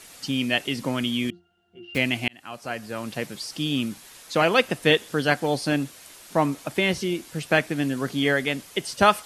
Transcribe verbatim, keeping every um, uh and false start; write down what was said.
team that is going to use a Shanahan outside zone type of scheme. So I like the fit for Zach Wilson. From a fantasy perspective in the rookie year, again, it's tough